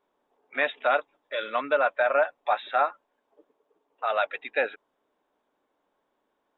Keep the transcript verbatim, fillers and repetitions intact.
Més tard, el nom de la terra passà a la petita església.